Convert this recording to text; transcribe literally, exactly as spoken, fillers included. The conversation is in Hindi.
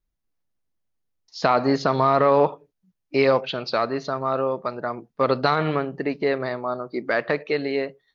शादी समारोह। ए ऑप्शन शादी समारोह। पंद्रह प्रधानमंत्री के मेहमानों की बैठक के लिए।